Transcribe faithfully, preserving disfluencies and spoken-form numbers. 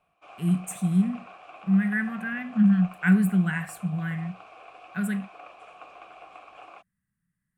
eighteen when my grandma died. Mm-hmm. I was the last one. I was like